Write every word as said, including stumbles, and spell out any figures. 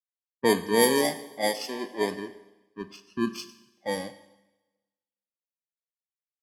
Bulgaria also ordered its troops home.